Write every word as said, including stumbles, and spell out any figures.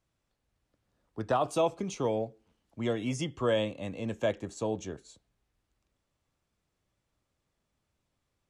Without self-control, we are easy prey and ineffective soldiers.